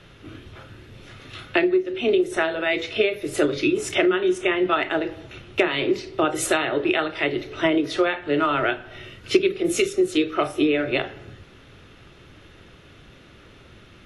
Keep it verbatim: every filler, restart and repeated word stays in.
And with the pending sale of aged care facilities, can monies gained by, gained by the sale be allocated to planning throughout Glen Eira to give consistency across the area?